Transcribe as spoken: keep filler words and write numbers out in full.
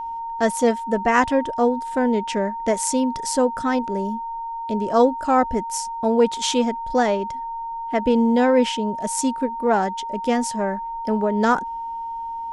as if the battered old furniture that seemed so kindly, and the old carpets on which she had played, had been nourishing a secret grudge against her and were not